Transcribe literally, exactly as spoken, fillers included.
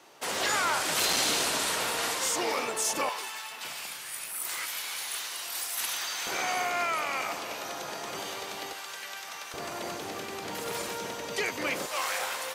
Soil and stone. Give me fire!